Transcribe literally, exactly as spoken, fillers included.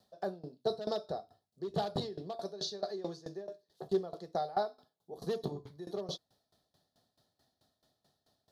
أن تتمتع بتعديل مقدرة الشرائية والزيادات كما القطاع العام، وخذيته دي ترونش